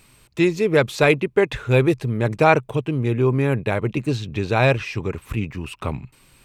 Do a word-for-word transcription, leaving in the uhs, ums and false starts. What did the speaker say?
تِہنٛزِ web سایٹہٕ پٮ۪ٹھ ہٲوتھ مٮ۪قدار کھۄتہٕ مِلٮ۪و مےٚ diabetics desire sugar free juice کم